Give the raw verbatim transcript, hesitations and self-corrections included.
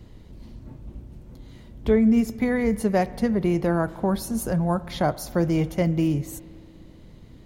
During these periods of activity, there are courses and workshops for the attendees.